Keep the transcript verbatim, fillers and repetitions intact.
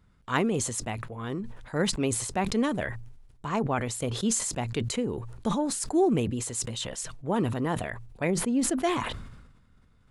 I may suspect one. Hurst may suspect another. Bywater said he suspected two. The whole school may be suspicious, one of another. Where's the use of that?